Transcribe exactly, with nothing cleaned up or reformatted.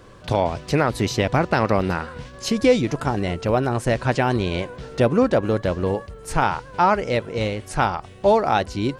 더 지나치 셰파르당 로나 치게 유족하네 저완낭세 카자니 더블유더블유더블유 차 알에프에이 차 오르지